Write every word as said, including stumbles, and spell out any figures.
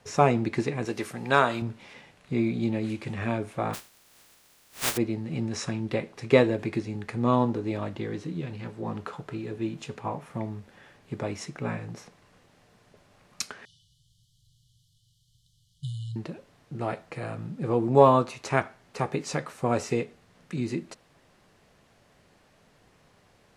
same because it has a different name. You you know you can have uh, have it in in the same deck together, because in Commander the idea is that you only have one copy of each apart from your basic lands. And like um, Evolving Wilds, you tap tap it, sacrifice it, use it